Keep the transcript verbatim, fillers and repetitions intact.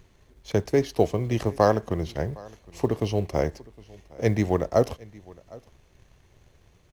zijn twee stoffen die gevaarlijk kunnen zijn voor de gezondheid en die worden uitge-